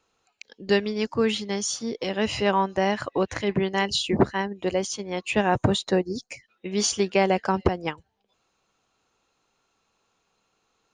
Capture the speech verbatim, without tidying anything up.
Domenico Ginnassi est référendaire au tribunal suprême de la Signature apostolique, vice-légal à Campagna.